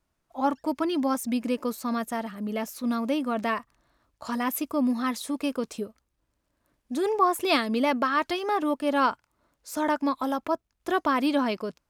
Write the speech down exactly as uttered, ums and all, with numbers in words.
अर्को पनि बस बिग्रेको समाचार हामीलाई सुनाउँदै गर्दा खलासीको मुहार सुकेको थियो, जुन बसले हामीलाई बाटैमा रोकेर सडकमा अलपत्र पारिरहेको।